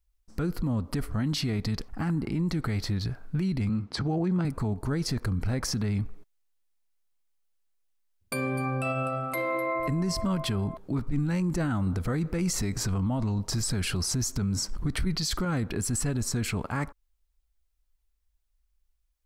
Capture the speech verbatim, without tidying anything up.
both more differentiated and integrated, leading to what we might call greater complexity. In this module, we've been laying down the very basics of a model to social systems, which we described as a set of social actors